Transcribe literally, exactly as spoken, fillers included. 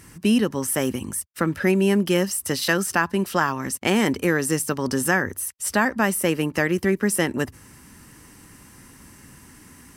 Beatable savings, from premium gifts to show-stopping flowers and irresistible desserts. Start by saving thirty-three percent with